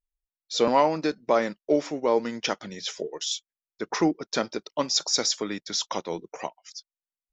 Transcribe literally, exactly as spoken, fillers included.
Surrounded by an overwhelming Japanese force, the crew attempted unsuccessfully to scuttle the craft.